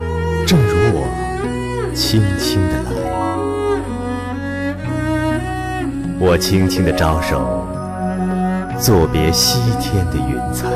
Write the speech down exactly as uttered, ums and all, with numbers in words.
正如我轻轻地来，我轻轻地招手，作别西天的云彩。